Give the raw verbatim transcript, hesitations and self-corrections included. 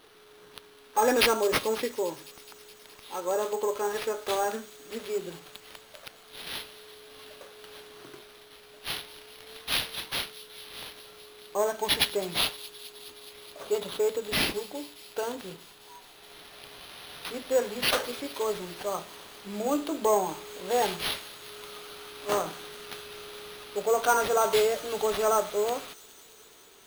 Olha, meus amores, como ficou. Agora eu vou colocar no refratário de vidro. Olha a consistência. Gente, feito de suco tangue. Que delícia que ficou, gente, ó. Muito bom, ó. Tá vendo? Ó. Vou colocar na geladeira, no congelador.